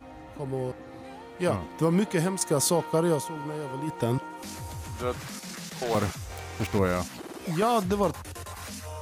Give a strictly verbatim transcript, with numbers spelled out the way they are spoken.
Kom ja, mm. Det var mycket hemska saker jag såg när jag var liten. Du har ett år, förstår jag. Ja, det var